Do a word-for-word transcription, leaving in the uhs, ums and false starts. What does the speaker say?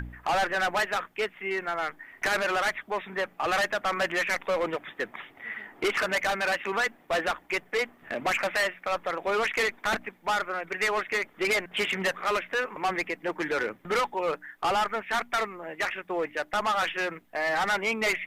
Алар жана байжак кетсин, анан камералар ачык болсун деп, алар айтат, андай деле шарт койгон жокпуз деп. Эч кандай камера ачылбайт, байжак кетпейт, башка саясий талаптарды койбош керек, тартип баардыгына бирдей болуш керек деген чечимде калышты мамлекеттин өкүлдөрү. Бирок алардын шарттарын жакшыртуу боюнча тамак ашын, анан эң негизги